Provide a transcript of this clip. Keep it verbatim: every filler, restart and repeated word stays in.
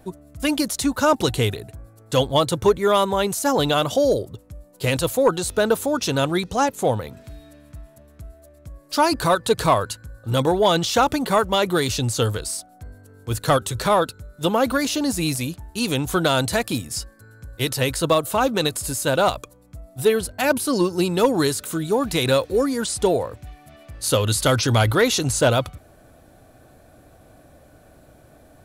Think it's too complicated? Don't want to put your online selling on hold? Can't afford to spend a fortune on replatforming? Try Cart to Cart, number one shopping cart migration service. With Cart to Cart, the migration is easy, even for non-techies. It takes about five minutes to set up. There's absolutely no risk for your data or your store. So to start your migration setup,